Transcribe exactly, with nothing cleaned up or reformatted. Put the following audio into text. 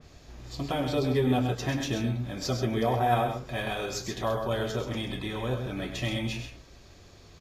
sometimes doesn't get enough attention, and something we all have as guitar players that we need to deal with, and they change